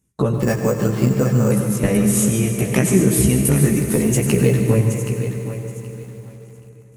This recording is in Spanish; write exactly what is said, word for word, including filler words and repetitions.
contra cuatrocientos noventa y siete, casi doscientos de diferencia, qué vergüenza, qué vergüenza.